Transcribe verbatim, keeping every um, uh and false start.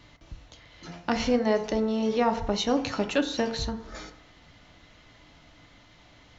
афина это не я в поселке хочу секса